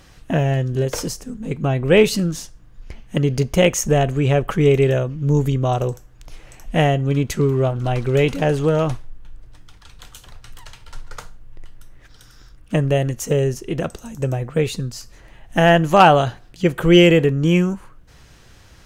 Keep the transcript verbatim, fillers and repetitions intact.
and let's just do make migrations, and it detects that we have created a movie model, and we need to run migrate as well. And then it says it applied the migrations, and voila, you've created a new